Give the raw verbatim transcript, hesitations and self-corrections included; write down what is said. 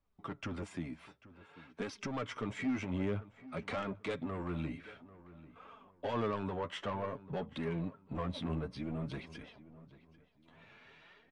To the thief. There's too much confusion here, I can't get no relief. All Along the Watchtower, Bob Dylan, neunzehnhundertsiebenundsechzig.